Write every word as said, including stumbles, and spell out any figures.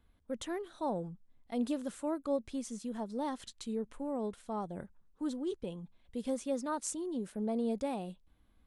Return home and give the four gold pieces you have left to your poor old father, who is weeping because he has not seen you for many a day.